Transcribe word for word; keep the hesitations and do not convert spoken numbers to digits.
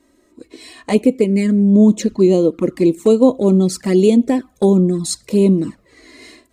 Hay que tener mucho cuidado porque el fuego o nos calienta o nos quema.